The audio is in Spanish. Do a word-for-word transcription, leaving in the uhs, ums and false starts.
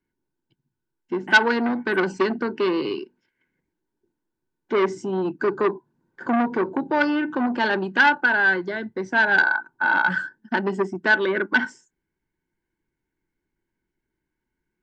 que está bueno, pero siento que, que si, que, como que ocupo ir como que a la mitad para ya empezar a, a, a necesitar leer más.